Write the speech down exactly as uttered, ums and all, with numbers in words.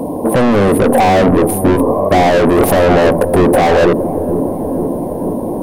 Some music are used by the framework to travel.